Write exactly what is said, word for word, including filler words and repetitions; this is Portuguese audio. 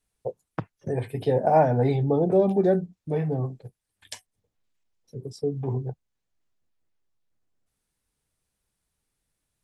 É, o que que é? Ah, ela é irmã da mulher. Mas não, tá. Só que eu sou burro, né?